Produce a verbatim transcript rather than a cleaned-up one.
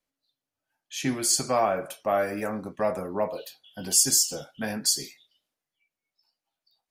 She was survived by a younger brother, Robert, and a sister, Nancy.